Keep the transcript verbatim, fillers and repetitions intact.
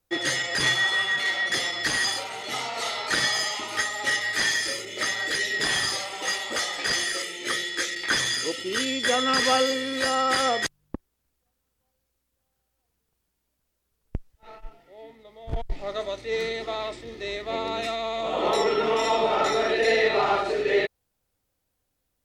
गोपी जन वल्लभ ओम नमो भगवते वासुदेवाय।